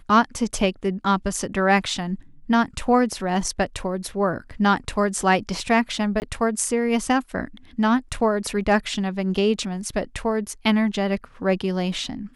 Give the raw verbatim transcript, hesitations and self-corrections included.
ought to take the opposite direction, not towards rest but towards work, not towards light distraction but towards serious effort, not towards reduction of engagements but towards energetic regulation.